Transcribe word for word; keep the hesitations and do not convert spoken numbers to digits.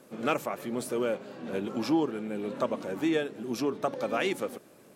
نرفع في مستوى الأجور للطبقة هذه، الأجور طبقة ضعيفة.